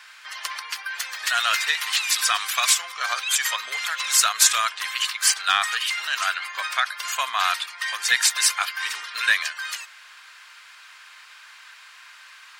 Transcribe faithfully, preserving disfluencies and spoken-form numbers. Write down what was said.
In einer täglichen Zusammenfassung erhalten Sie von Montag bis Samstag die wichtigsten Nachrichten in einem kompakten Format von sechs bis acht Minuten Länge.